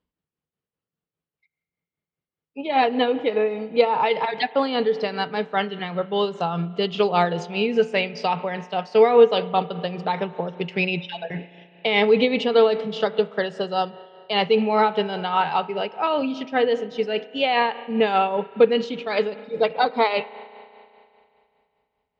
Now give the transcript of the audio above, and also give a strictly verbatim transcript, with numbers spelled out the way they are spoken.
Yeah, no kidding. Yeah, I I definitely understand that. My friend and I, we're both, um, digital artists, and we use the same software and stuff, so we're always, like, bumping things back and forth between each other, and we give each other, like, constructive criticism, and I think more often than not, I'll be like, "Oh, you should try this," and she's like, "Yeah, no," but then she tries it, she's like, "Okay."